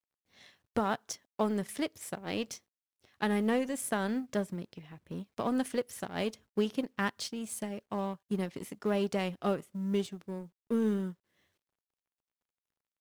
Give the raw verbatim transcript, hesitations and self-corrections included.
But on the flip side, and I know the sun does make you happy, but on the flip side, we can actually say, oh, you know, if it's a grey day, oh, it's miserable. Ugh.